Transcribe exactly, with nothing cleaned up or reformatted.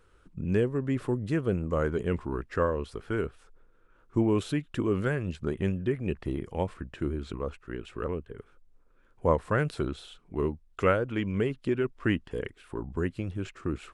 never be forgiven by the Emperor Charles the Fifth, who will seek to avenge the indignity offered to his illustrious relative, while Francis will gladly make it a pretext for breaking his truce